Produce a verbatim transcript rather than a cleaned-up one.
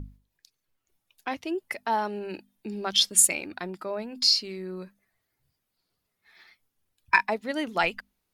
I think um, much the same. I'm going to. I, I really like